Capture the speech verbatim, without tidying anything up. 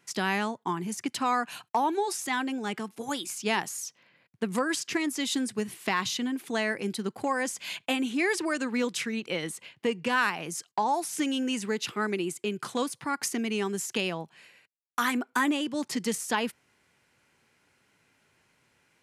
style on his guitar, almost sounding like a voice, yes. The verse transitions with fashion and flair into the chorus, and here's where the real treat is. The guys all singing these rich harmonies in close proximity on the scale. I'm unable to decipher